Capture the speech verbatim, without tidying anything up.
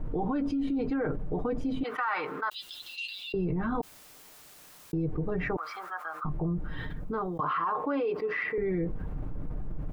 我会继续，就是我会继续在那，然后也不会是我现在的老公。那我还会就是